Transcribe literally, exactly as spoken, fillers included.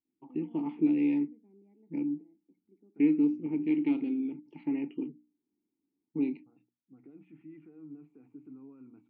حقيقة أحلى أيام بجد. يا ريت بس الواحد يرجع للامتحانات والواجب. ما ما كانش فيه فاهم نفس احساس اللي هو المسؤوليه